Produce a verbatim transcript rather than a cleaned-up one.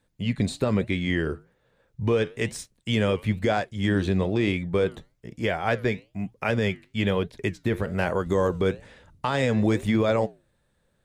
you can stomach a year. But it's, you know, if you've got years in the league. But, yeah, I think, I think you know, it's, it's different in that regard. But I am with you. I don't